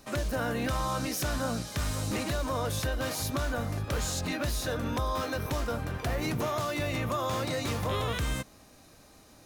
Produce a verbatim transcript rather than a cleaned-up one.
به دریا میزنم میگم عاشقش منم کاشکی بشه مال خودم ای وای ای وای ای وای